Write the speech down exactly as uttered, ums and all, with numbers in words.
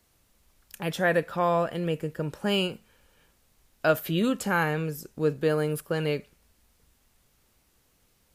I tried to call and make a complaint a few times with Billings Clinic,